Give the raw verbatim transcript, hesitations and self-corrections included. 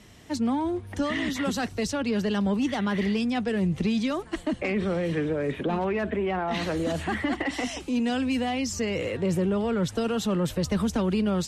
¿No? Todos los accesorios de la movida madrileña, pero en trillo. Eso es, eso es. La movida trillana vamos a liar. Y no olvidáis, eh, desde luego, los toros o los festejos taurinos